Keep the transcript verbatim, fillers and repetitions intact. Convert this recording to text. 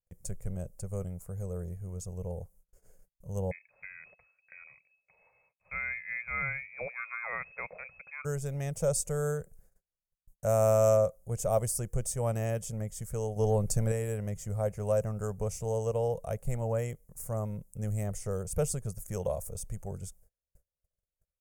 to commit to voting for Hillary, who was a little, a little in Manchester, uh, which obviously puts you on edge and makes you feel a little intimidated and makes you hide your light under a bushel a little. I came away from New Hampshire, especially because the field office, people were just